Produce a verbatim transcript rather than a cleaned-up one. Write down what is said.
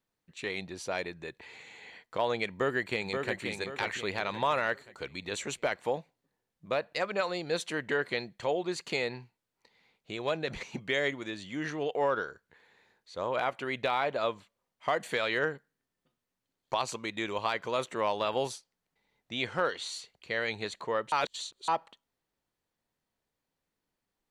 chain decided that calling it Burger King in Burger countries King, that Burger actually King, had a monarch Burger could be disrespectful. But evidently, Mister Durkin told his kin he wanted to be buried with his usual order. So after he died of heart failure, possibly due to high cholesterol levels, the hearse carrying his corpse stopped